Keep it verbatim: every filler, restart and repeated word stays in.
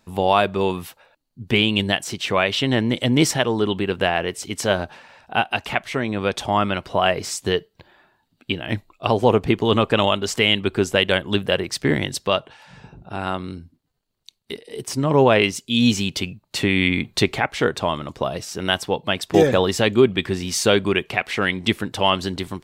vibe of being in that situation, and and this had a little bit of that. It's it's a a, a capturing of a time and a place that, you know, a lot of people are not going to understand because they don't live that experience. But um, it, it's not always easy to to to capture a time and a place, and that's what makes Paul yeah. Kelly so good, because he's so good at capturing different times and different